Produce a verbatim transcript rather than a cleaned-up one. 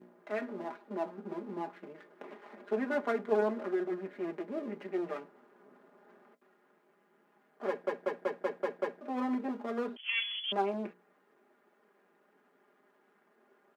and mock, mock, mock, mock series. So these are five programs available with C A T K which you can join. Right, right, right, right, right, right, right. Program you can follow nine